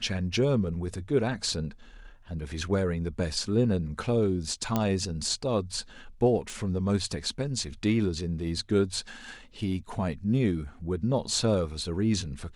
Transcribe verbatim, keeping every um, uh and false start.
and German with a good accent, and of his wearing the best linen, clothes, ties and studs bought from the most expensive dealers in these goods, he quite knew would not serve as a reason for